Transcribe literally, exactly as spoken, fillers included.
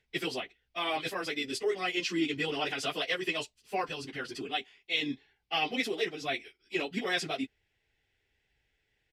It feels like, um, as far as like the, the storyline, intrigue, and build and all that kind of stuff. I feel like everything else far pales in comparison to it. Like, and um, we'll get to it later, but it's like, you know, people are asking about the